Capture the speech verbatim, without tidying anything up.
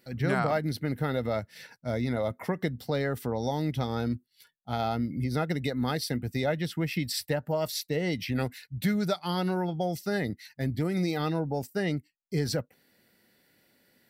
Uh, Joe no. Biden's been kind of a, uh, you know, a crooked player for a long time. Um, he's not going to get my sympathy. I just wish he'd step off stage, you know, do the honorable thing. And doing the honorable thing is a